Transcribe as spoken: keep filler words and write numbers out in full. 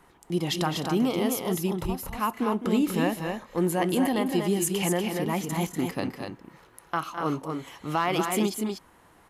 Wie der Stand der Dinge ist und wie Postkarten und Briefe unser Internet, wie wir es kennen, vielleicht retten können. Ach, und weil ich ziemlich, ziemlich